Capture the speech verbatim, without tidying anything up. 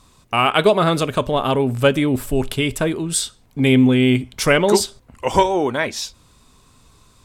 Uh, I got my hands on a couple of Arrow Video four K titles, namely Tremors. Cool. Oh, nice.